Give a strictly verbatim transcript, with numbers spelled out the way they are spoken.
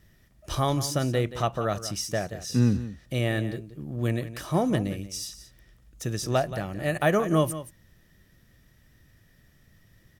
Palm Sunday paparazzi status. Mm. And when it culminates to this letdown, and I don't know if